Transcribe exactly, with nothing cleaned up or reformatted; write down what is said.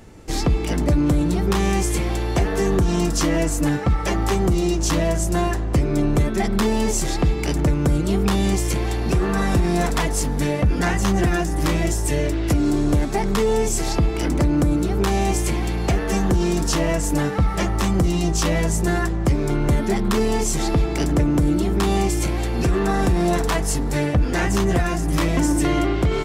Когда мы не вместе, это нечестно, это нечестно. Ты меня так бесишь, когда мы не вместе. Думаю я о тебе на один раз двести. Ты меня так бесишь, когда мы не вместе. Это нечестно, это нечестно. Ты меня так бесишь, когда мы не вместе. Думаю я о тебе на один раз двести.